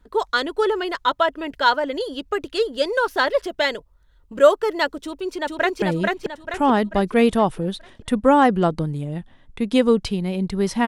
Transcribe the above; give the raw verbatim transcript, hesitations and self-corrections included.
నాకు అనుకూలమైన అపార్ట్మెంట్ కావాలని ఇప్పటికే ఎన్నోసార్లు చెప్పాను. బ్రోకర్ నాకు చూపించిన Prayed by great offers to bribe Laudonnière to give Otina into his house.